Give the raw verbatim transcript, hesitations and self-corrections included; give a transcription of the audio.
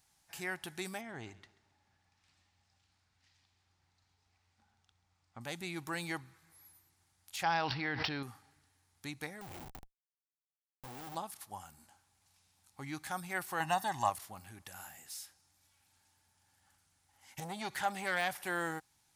here to be married. Or maybe you bring your child here to be buried, or a loved one. Or you come here for another loved one who dies. And then you come here after